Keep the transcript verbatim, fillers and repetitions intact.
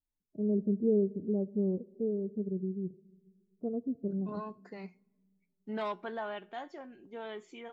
en el sentido de, so- la so- de sobrevivir. ¿Conoces por ejemplo? Ok. No, pues la verdad, yo, yo he sido